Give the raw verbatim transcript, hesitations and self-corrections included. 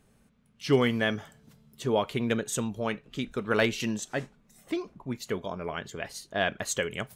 join them to our kingdom at some point. Keep good relations. I think we've still got an alliance with Es- um, Estonia.